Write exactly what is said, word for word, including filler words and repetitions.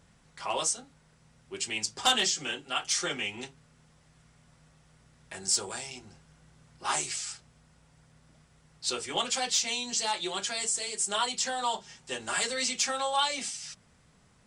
Collison, which means punishment, not trimming. And Zoane, life. So if you want to try to change that, you want to try to say it's not eternal, then neither is eternal life.